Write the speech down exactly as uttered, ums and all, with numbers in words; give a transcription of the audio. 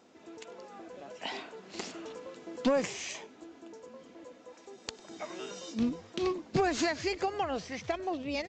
Pues, pues así como nos estamos viendo.